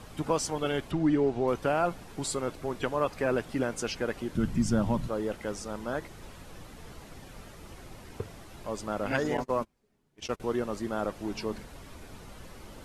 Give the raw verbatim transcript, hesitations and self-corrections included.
Tudjuk azt mondani, hogy túl jó voltál, huszonöt pontja maradt, kell egy kilences kerekítő, hogy tizenhatra érkezzen meg. Az már a helyén van, és akkor jön az imára kulcsolt